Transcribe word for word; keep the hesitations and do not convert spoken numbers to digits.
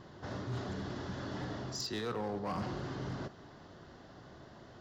серова